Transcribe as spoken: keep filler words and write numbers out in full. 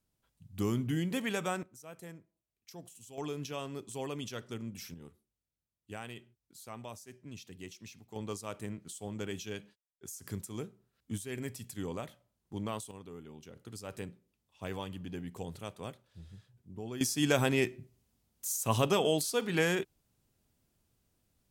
Döndüğünde bile ben zaten çok zorlanacağını, zorlamayacaklarını düşünüyorum. Yani sen bahsettin işte, geçmişi bu konuda zaten son derece sıkıntılı. Üzerine titriyorlar. Bundan sonra da öyle olacaktır. Zaten hayvan gibi de bir kontrat var. Hı hı. Dolayısıyla hani sahada olsa bile